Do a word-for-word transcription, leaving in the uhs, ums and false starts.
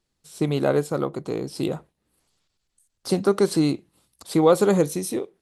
similares a lo que te decía. Siento que si, si voy a hacer ejercicio,